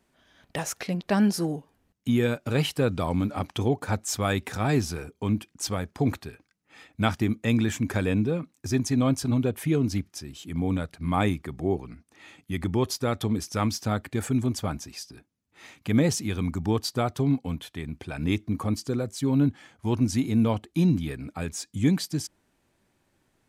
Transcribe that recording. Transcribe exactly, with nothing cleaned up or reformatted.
Das klingt dann so. Ihr rechter Daumenabdruck hat zwei Kreise und zwei Punkte. Nach dem englischen Kalender sind Sie neunzehnhundertvierundsiebzig im Monat Mai geboren. Ihr Geburtsdatum ist Samstag, der fünfundzwanzigste Gemäß Ihrem Geburtsdatum und den Planetenkonstellationen wurden Sie in Nordindien als jüngstes